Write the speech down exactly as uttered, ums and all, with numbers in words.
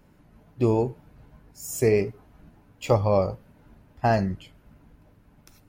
دو، سه، چهار، پنج